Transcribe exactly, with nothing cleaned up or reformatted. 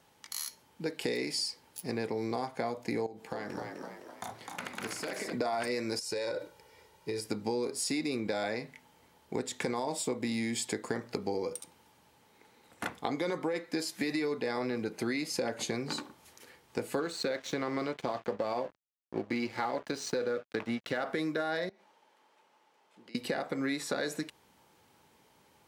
the case and it'll knock out the old primer. The second die in the set is the bullet seating die, which can also be used to crimp the bullet. I'm going to break this video down into three sections. The first section I'm going to talk about will be how to set up the decapping die, decap and resize the